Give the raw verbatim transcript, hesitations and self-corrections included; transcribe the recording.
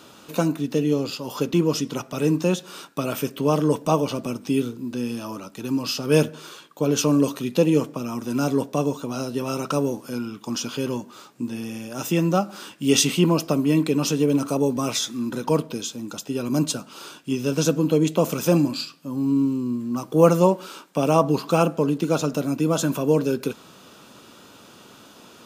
criterios objetivos y transparentes para efectuar los pagos a partir de ahora. Queremos saber cuáles son los criterios para ordenar los pagos que va a llevar a cabo el consejero de Hacienda y exigimos también que no se lleven a cabo más recortes en Castilla-La Mancha. Y desde ese punto de vista ofrecemos un acuerdo para buscar políticas alternativas en favor del crecimiento.